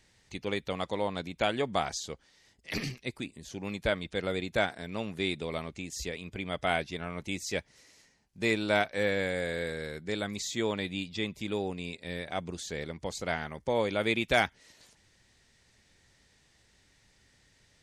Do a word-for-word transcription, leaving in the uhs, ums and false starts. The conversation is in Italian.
Titoletta una colonna di taglio basso. E qui sull'Unità mi per la verità non vedo la notizia in prima pagina, la notizia della, eh, della missione di Gentiloni eh, a Bruxelles, un po' strano. Poi la Verità